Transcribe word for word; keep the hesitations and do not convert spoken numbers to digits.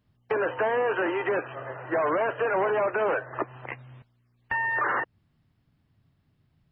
In the stairs, or you just, y'all resting, or what are y'all doing?